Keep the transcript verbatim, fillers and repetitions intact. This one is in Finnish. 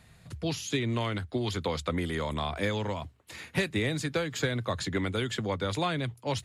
pussiin noin kuusitoista miljoonaa euroa. Heti ensi töikseen kaksikymmentäyksivuotias Laine osti